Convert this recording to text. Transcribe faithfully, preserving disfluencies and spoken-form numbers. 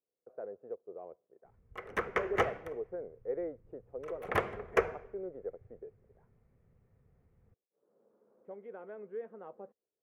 다는 지적도 나왔습니다. 설계를 마친 곳은 엘에이치 전관 박준우 기자가 취재했습니다. 경기 남양주의 한 아파트